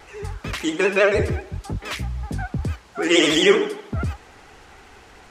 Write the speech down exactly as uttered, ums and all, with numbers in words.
പിന്നെന്താണ് ഒരു എലിയും